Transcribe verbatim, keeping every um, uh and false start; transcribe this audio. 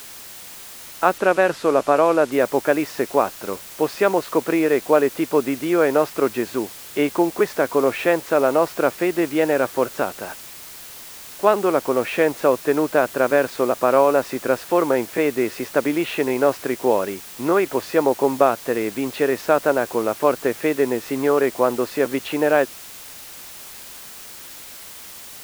Attraverso la parola di Apocalisse quattro, possiamo scoprire quale tipo di Dio è nostro Gesù, e con questa conoscenza la nostra fede viene rafforzata. Quando la conoscenza ottenuta attraverso la parola si trasforma in fede e si stabilisce nei nostri cuori, noi possiamo combattere e vincere Satana con la forte fede nel Signore quando si avvicinerà